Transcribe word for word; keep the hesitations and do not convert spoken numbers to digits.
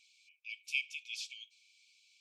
I'm tempted to start